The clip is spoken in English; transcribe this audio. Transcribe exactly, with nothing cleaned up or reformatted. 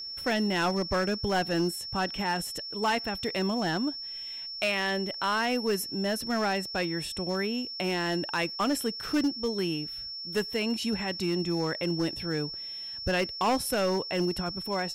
friend now, Roberta Blevins' podcast, Life After M L M. And I was mesmerized by your story. And I honestly couldn't believe the things you had to endure and went through. But I also, and we talked before I